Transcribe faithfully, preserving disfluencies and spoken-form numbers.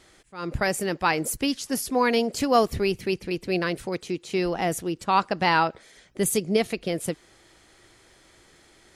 From President Biden's speech this morning, two oh three, three three three, nine four two two, as we talk about the significance of